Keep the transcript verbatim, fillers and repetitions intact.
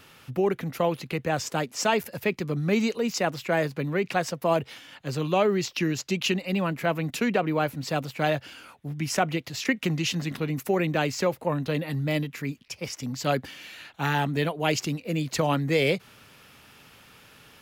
Border controls to keep our state safe, effective immediately. South Australia has been reclassified as a low-risk jurisdiction. Anyone travelling to W A from South Australia will be subject to strict conditions, including fourteen days self-quarantine and mandatory testing. So um, they're not wasting any time there.